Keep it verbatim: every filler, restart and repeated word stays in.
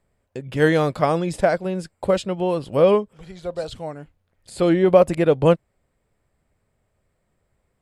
Garyon Conley's tackling is questionable as well. But he's their best corner. So you're about to get a bunch